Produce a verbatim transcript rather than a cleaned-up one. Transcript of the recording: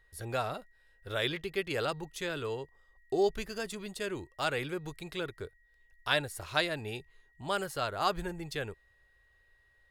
నిజంగా రైలు టికెట్ ఎలా బుక్ చేయాలో ఓపికగా చూపించారు ఆ రైల్వే బుకింగ్ క్లర్క్. ఆయన సహాయాన్ని మనసారా అభినందించాను.